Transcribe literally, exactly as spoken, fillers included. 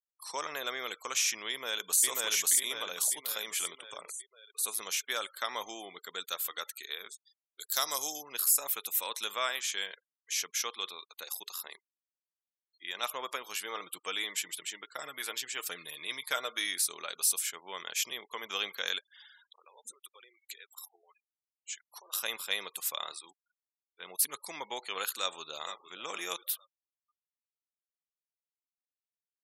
כל הנעלמים האלה, כל השינויים האלה בסוף משפיעים על האיכות חיים של המטופל. בסוף זה משפיע על כמה הוא מקבל את ההפגת כאב, וכמה הוא נחשף לתופעות לוואי שמשבשות לו את האיכות החיים. כי אנחנו הרבה פעמים חושבים על מטופלים שמשתמשים בקנאביס, אנשים שלפעמים נהנים מקנאביס, או אולי בסוף שבוע מעשנים, או כל מיני דברים כאלה. אבל הרוב זה מטופלים עם כאב כרוני, שכל החיים חיים התופעה הזו, והם רוצים לקום בבוקר וללכת לעבודה, ולא להיות